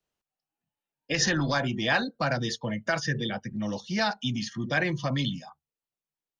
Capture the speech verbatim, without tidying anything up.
Es el lugar ideal para desconectarse de la tecnología y disfrutar en familia.